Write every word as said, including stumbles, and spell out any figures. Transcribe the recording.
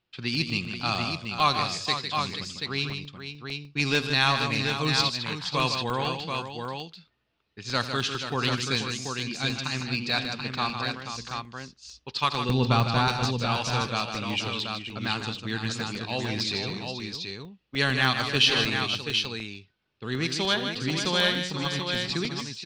For the evening of August sixth, twenty twenty-three, we live now in a post-twelve world. This is our first recording since the untimely death of the conference. We'll talk a little about that, but also about the usual amount of weirdness that we always do. We are now officially three weeks away, three weeks away, two weeks.